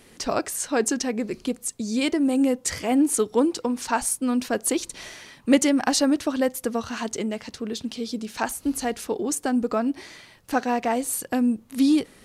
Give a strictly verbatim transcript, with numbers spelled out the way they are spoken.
Talks. Heutzutage gibt es jede Menge Trends rund um Fasten und Verzicht. Mit dem Aschermittwoch letzte Woche hat in der katholischen Kirche die Fastenzeit vor Ostern begonnen. Pfarrer Geis, ähm, wie